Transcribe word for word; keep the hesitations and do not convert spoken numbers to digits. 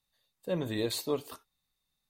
Tamedyazt ur teqqim.